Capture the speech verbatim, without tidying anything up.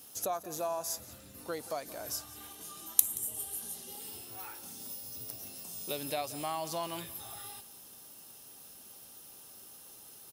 Stock is awesome. Great bike, guys. eleven thousand miles on them.